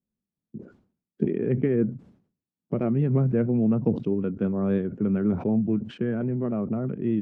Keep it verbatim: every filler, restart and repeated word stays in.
Sí, es que para mí es más ya como una costumbre el tema de prender la compu, che, alguien para hablar y